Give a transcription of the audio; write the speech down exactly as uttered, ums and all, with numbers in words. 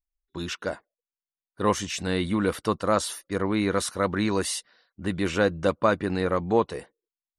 Пышка. Крошечная Юля в тот раз впервые расхрабрилась добежать до папиной работы,